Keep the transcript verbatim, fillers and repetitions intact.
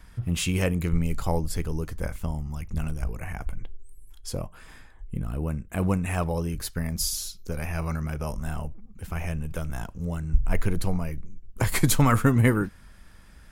and she hadn't given me a call to take a look at that film, like none of that would have happened. So, you know, I wouldn't I wouldn't have all the experience that I have under my belt now if I hadn't have done that. One, I could have told my I could have told my roommate